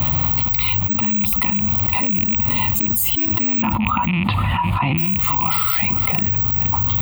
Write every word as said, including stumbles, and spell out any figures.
Mit einem Skalpell seziert der Laborant einen Froschschenkel.